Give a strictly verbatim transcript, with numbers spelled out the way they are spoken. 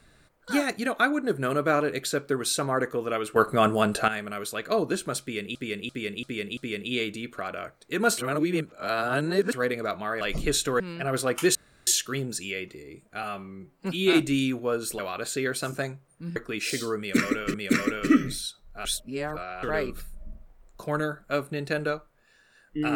Yeah, you know, I wouldn't have known about it, except there was some article that I was working on one time, and I was like, oh, this must be an E B, an E B, an E B, an E B, an E A D product. It must have been uh, writing about Mario, like, history, mm. and I was like, this screams E A D. Um, E A D was like Odyssey or something. Particularly Shigeru Miyamoto, Miyamoto's uh, yeah, uh, right. of corner of Nintendo.